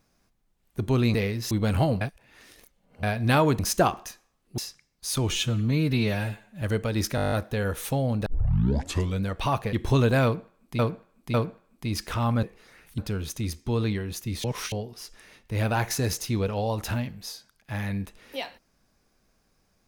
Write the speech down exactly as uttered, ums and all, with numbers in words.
the bullying days, we went home. Uh, now it's stopped. Social media, everybody's got their phone in their pocket. You pull it out, the, out, the, out these commenters, these bulliers, these trolls, they have access to you at all times. And yeah.